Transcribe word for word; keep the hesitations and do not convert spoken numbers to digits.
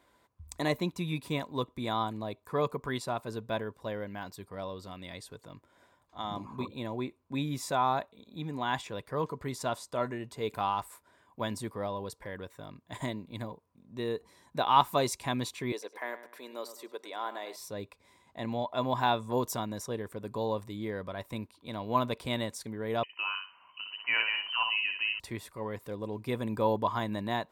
And I think, too, you can't look beyond, like, Kirill Kaprizov is a better player when Matt Zuccarello is on the ice with them. Um, we, you know, we, we saw, even last year, like, Kirill Kaprizov started to take off when Zuccarello was paired with them. And, you know, the the off-ice chemistry is apparent between those two, but the on-ice, like, and we'll, and we'll have votes on this later for the goal of the year, but I think, you know, one of the candidates can be right up to score with their little give and go behind the net.